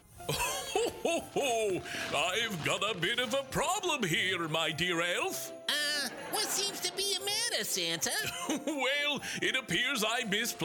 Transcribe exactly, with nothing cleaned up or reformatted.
ho, ho! I've got a bit of a problem here, my dear elf. Uh, what seems to be the matter, Santa? Well, it appears I misplaced